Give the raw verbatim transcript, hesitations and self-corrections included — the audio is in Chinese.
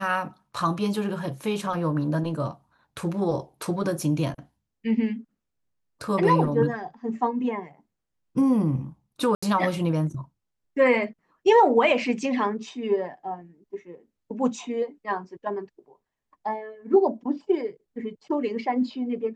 它旁边就是个很非常有名的那个徒步徒步的景点，嗯哼，特哎那我觉别有名。得很方便哎。嗯，就我经常会去那边走。对，因为我也是经常去，嗯，就是徒步区这样子专门徒步。呃，如果不去就是丘陵山区那边